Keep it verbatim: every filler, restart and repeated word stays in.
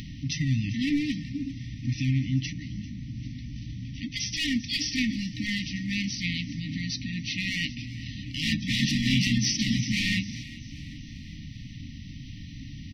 Continuing my trip, we found an entry. At this time, please stand for the pledge and remain standing for the dress code check. I pledge allegiance to the flag